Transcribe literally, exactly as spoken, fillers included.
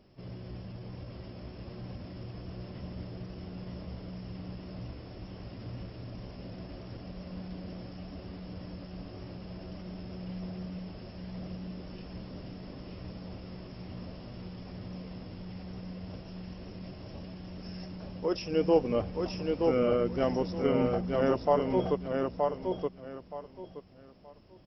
Очень удобно, очень удобно в Гамбургском аэропорту, аэропорту, аэропорту, аэропорту.